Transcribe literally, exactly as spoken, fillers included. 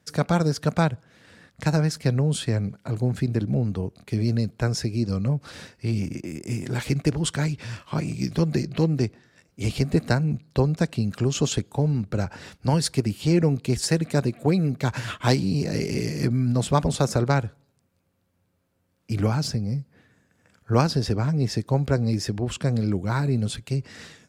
escapar, de escapar. Cada vez que anuncian algún fin del mundo, que viene tan seguido, ¿no? Y, y la gente busca, ay, ay, ¿dónde, dónde? Y hay gente tan tonta que incluso se compra. No, es que dijeron que cerca de Cuenca, ahí eh, nos vamos a salvar. Y lo hacen, ¿eh? Lo hacen, se van y se compran y se buscan el lugar y no sé qué.